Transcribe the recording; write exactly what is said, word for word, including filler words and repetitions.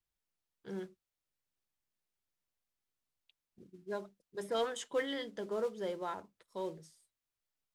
امم. بالظبط، بس هو مش كل التجارب زي بعض خالص.